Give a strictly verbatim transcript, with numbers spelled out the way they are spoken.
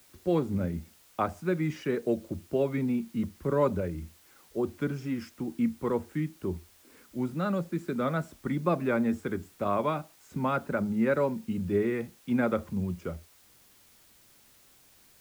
Spoznaj, a sve više o kupovini i prodaji, o tržištu i profitu. U znanosti se danas pribavljanje sredstava smatra mjerom ideje i nadahnuća.